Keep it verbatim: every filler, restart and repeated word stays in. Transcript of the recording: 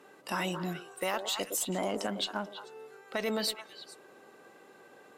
deine wertschätzende Elternschaft, bei dem es